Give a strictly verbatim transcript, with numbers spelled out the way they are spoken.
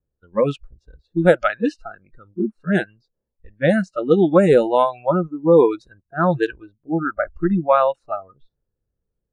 The Rose Princess, who had by this time become good friends, advanced a little way along one of the roads and found that it was bordered by pretty wild flowers.